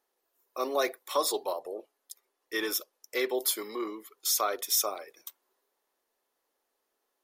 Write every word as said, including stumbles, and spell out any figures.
Unlike Puzzle Bobble, it is able to move side to side.